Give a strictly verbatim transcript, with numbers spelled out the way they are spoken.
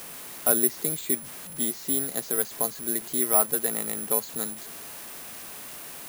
A listing should be seen as a responsibility rather than an endorsement.